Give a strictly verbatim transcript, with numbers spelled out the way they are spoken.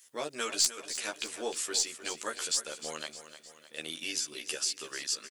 Rod noticed that the captive wolf received no breakfast that morning, and he easily guessed the reason.